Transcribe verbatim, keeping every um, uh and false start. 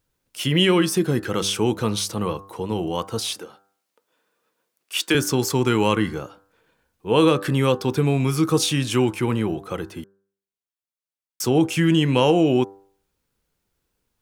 君を異世界から召喚したのはこの私だ。来て早々で悪いが、我が国はとても難しい状況に置かれている。早急に魔王を